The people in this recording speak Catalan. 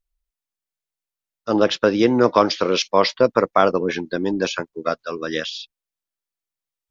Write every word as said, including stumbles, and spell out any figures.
En l'expedient no consta resposta per part de l'Ajuntament de Sant Cugat del Vallès.